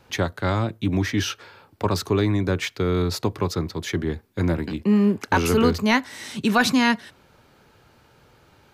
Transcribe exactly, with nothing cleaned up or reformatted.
ciaka i musisz po raz kolejny dać te sto procent od siebie energii. Mm, absolutnie. Żeby... I właśnie